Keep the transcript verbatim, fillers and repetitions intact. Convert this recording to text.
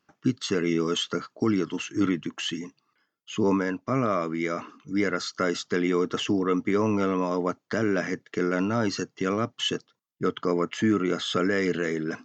pizzerioista kuljetusyrityksiin. Suomeen palaavia vierastaistelijoita suurempi ongelma ovat tällä hetkellä naiset ja lapset, jotka ovat Syyriassa leireillä.